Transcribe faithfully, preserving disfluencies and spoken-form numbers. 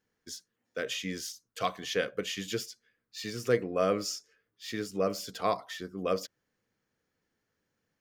that she's talking shit, but she's just, she just like loves, she just loves to talk. She loves to